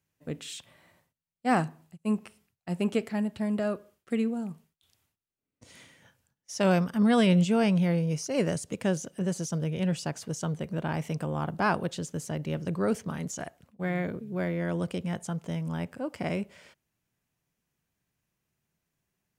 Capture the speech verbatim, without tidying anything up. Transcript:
which, yeah, I think I think it kind of turned out pretty well. So I'm I'm really enjoying hearing you say this, because this is something that intersects with something that I think a lot about, which is this idea of the growth mindset, where where you're looking at something like, okay,